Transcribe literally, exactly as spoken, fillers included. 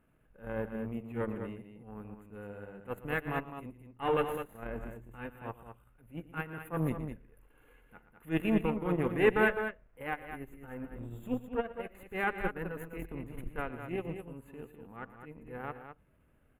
äh, die Meet Germany. Und äh, das merkt man in, in alles, weil es ist einfach wie eine Familie. Quirin Borgonio-Weber, er ist ein super Experte, wenn es geht um Digitalisierung von Sales und Marketing. Er hat